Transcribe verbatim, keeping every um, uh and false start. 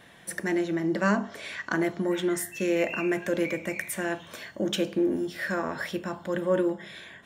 Risk Management dva a neb možnosti a metody detekce účetních chyb a podvodů.